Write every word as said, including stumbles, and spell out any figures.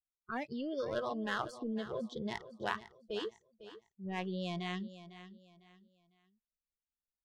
Aren't you the little mouse who nibbled Jeanette's wax face? Raggedy Ann asked.